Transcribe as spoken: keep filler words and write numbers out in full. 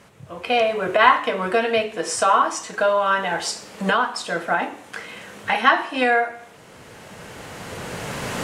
Okay, we're back and we're going to make the sauce to go on our not stir fry. I have here